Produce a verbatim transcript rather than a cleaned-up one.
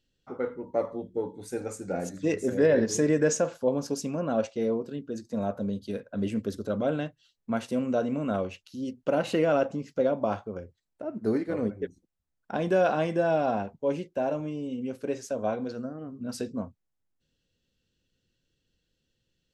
para o centro da cidade. Tipo, Se- assim, velho, é- seria dessa forma se fosse em Manaus, que é outra empresa que tem lá também, que é a mesma empresa que eu trabalho, né? Mas tem uma unidade em Manaus, que pra chegar lá tinha que pegar barco, velho. Tá doido que eu não ia. Ainda, ainda cogitaram me, me oferecer essa vaga, mas eu não, não aceito não.